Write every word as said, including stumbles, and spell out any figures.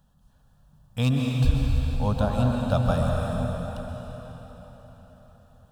int oder int dabei.